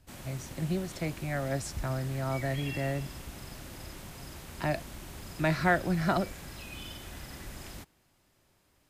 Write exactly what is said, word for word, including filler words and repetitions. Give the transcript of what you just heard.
And he was taking a risk telling me all that he did. I, my heart went out